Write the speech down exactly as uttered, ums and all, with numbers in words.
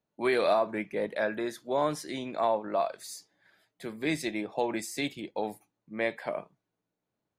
We are obligated at least once in our lives to visit the holy city of Mecca.